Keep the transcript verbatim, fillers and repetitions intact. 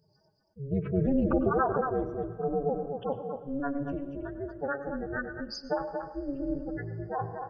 Diffusione isolata questa è solo purtroppo una legittima disperazione anarchista in limitazione.